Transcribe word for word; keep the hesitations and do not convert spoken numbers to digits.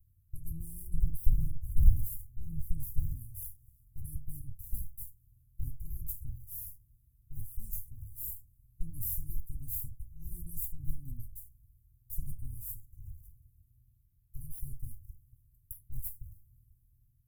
that the man himself Christ in his days, that had been picked by God's grace, by his grace, he was selected as the greatest monument to the grace of God. Don't forget. Let's pray.